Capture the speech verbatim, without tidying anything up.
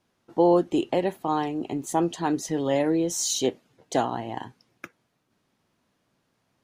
Aboard the edifying and sometimes hilarious ship Dyer.